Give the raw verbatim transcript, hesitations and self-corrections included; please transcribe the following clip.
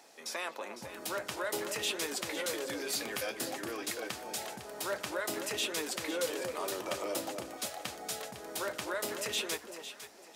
Sampling. Re repetition is good. You could do this in your bedroom, you really could. Re repetition is good. Under the hood. Re repetition.